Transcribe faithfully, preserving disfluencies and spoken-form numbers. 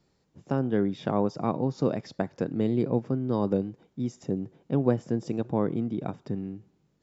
thundery showers are also expected mainly over northern eastern and western Singapore in the afternoon